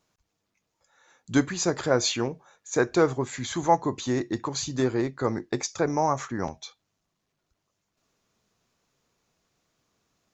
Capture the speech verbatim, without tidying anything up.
Depuis sa création, cette œuvre fut souvent copiée et considérée comme extrêmement influente.